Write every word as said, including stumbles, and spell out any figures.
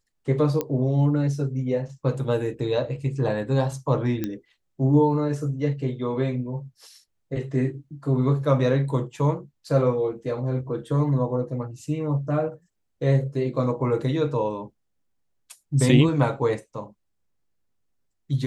¿Qué pasó? Hubo uno de esos días, pues, te- te- te voy a- es que la neta es horrible. Hubo uno de esos días que yo vengo, este, que hubo que cambiar el colchón, o sea, lo volteamos el colchón, no me acuerdo qué más hicimos, tal, este, y cuando coloqué yo todo, vengo y Sí, me acuesto.